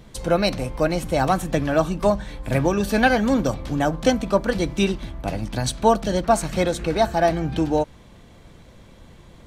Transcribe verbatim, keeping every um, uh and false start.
Promete con este avance tecnológico revolucionar el mundo, un auténtico proyectil para el transporte de pasajeros que viajará en un tubo